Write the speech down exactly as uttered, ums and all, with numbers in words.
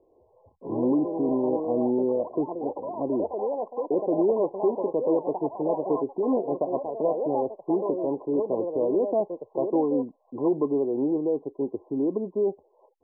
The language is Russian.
мыслями, они... То есть, смотри, это не рассылка, которая посвящена какой-то теме, это абстрактная рассылка конкретного человека, который, грубо говоря, не является каким-то селебрити,